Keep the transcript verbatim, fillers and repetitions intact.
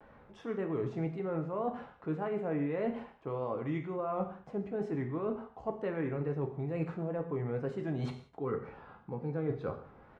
수출되고 열심히 뛰면서 그 사이사이에 저 리그와 챔피언스 리그, 컵 대회 이런 데서 굉장히 큰 활약 보이면서 시즌 이십 골 뭐 굉장했죠.